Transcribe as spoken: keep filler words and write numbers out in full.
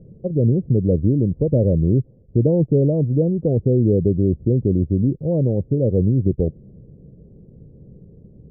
organisme de la ville une fois par année. C'est donc lors du dernier conseil de Gracefield que les élus ont annoncé la remise des pourboires.